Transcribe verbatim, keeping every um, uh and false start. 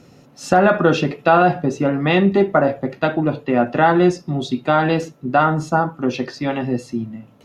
Sala proyectada especialmente para espectáculos teatrales, musicales, danza, proyecciones de cine.